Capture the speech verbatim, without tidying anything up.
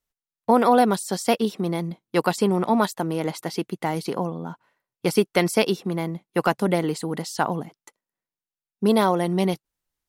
On olemassa se ihminen, joka sinun omasta mielestäsi pitäisi olla, ja sitten se ihminen, joka todellisuudessa olet. Minä olen menettynyt.